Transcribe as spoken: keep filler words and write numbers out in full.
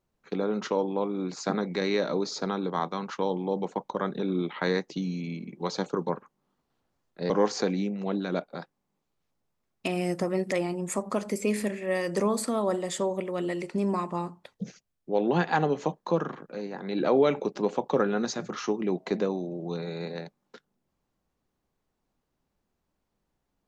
خلال ان شاء الله السنة الجاية او السنة اللي بعدها ان شاء الله بفكر انقل حياتي واسافر بره. قرار سليم ولا لا؟ آه طب انت يعني مفكر تسافر دراسة ولا شغل ولا الاتنين مع بعض؟ والله انا بفكر، يعني الاول كنت بفكر ان انا اسافر شغل وكده و...